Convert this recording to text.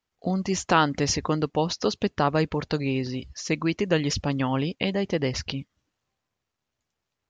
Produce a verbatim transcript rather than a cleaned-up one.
Un distante secondo posto spettava ai portoghesi, seguiti dagli spagnoli e dai tedeschi.